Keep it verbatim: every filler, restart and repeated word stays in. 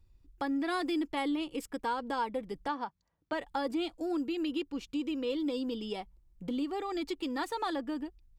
पंदरां दिन पैह्‌लें इस कताब दा आर्डर दित्ता हा, पर अजें हून बी मिगी पुश्टी दी मेल नेईं मिली ऐ। डलीवर होने च किन्ना समां लग्गग?